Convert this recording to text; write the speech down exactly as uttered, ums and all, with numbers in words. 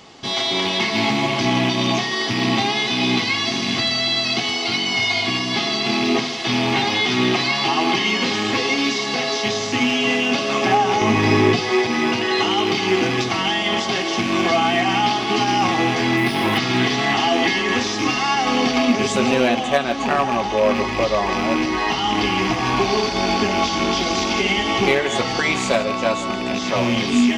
There's a new antenna terminal board we'll put on it. Here's the preset adjustment controls.